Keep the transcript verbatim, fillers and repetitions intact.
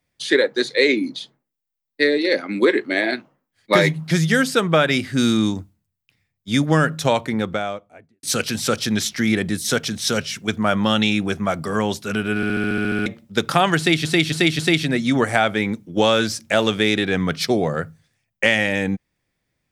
shit at this age, yeah, yeah, I'm with it, man. Like, because you're somebody who you weren't talking about, I did such and such in the street, I did such and such with my money, with my girls, da da da da. The conversation, conversation that you were having was elevated and mature, and